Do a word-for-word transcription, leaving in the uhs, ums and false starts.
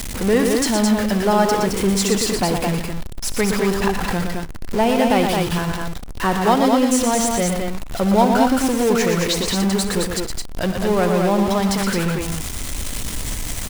Remove the tongue and lard it with thin strips of bacon. Sprinkle with paprika. Lay in a baking pan. Add one onion sliced thin and one cup of the water in which the tongue was cooked, and pour over one pint of cream.